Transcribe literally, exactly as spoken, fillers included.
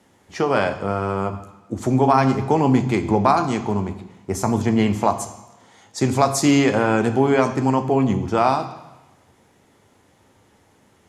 Klíčové u fungování ekonomiky, globální ekonomiky, je samozřejmě inflace. S inflací nebojuje antimonopolní úřad,